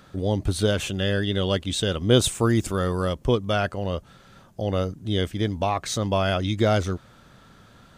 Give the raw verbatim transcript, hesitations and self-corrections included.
one possession there, you know, like you said, a missed free throw or a put back on a, on a, you know, if you didn't box somebody out, you guys are